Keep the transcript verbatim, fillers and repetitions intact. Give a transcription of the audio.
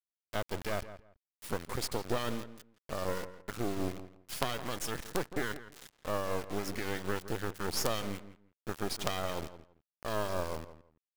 at the death from Crystal Dunn, uh, who five months earlier uh, was giving birth to her first son, her first child. Uh,